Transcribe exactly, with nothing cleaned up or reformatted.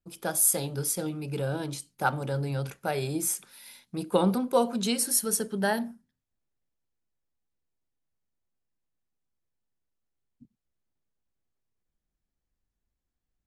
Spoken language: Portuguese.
que está sendo ser um imigrante, estar morando em outro país. Me conta um pouco disso, se você puder.